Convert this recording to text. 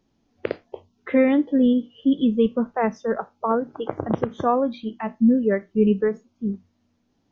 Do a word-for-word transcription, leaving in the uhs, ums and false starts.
Currently, he is a professor of politics and sociology at New York University.